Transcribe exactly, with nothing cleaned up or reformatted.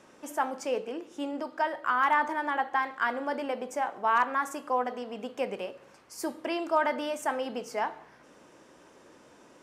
സമുച്ചയത്തിൽ ഹിന്ദുക്കൾ ആരാധന നടത്താൻ അനുമതി ലഭിച്ച വാരണാസി കോടതി വിധിക്കെതിരെ സുപ്രീം കോടതിയെ സമീപിച്ച